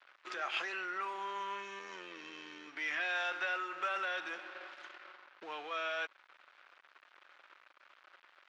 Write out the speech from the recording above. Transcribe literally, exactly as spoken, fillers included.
حل بهذا البلد ووالد